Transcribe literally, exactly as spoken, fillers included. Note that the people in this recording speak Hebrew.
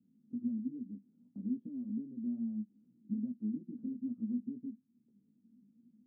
צריך להגיד את זה, אבל יש שם הרבה מידע, מידע פוליטי, חלק מהחברי כנסת